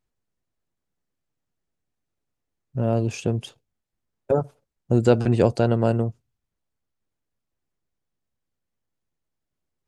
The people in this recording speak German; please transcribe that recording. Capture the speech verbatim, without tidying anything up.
Ja, das stimmt. Ja. Also da bin ich auch deiner Meinung.